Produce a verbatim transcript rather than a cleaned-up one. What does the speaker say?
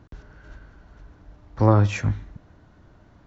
плачу